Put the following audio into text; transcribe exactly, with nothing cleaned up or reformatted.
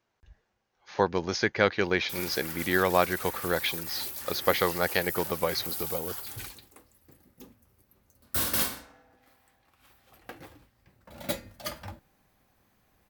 For ballistic calculations and meteorological corrections, a special mechanical device was developed.